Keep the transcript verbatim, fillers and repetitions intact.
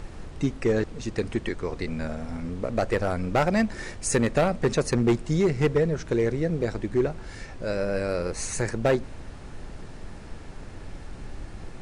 Tik egiten tutuk ordin uh, bateran barnen, zen eta pentsatzen baitie heben Euskal Herrian behar dugula uh, zerbait